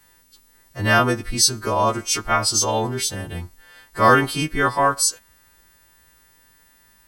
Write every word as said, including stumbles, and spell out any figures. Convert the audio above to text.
And now may the peace of God, which surpasses all understanding, guard and keep your hearts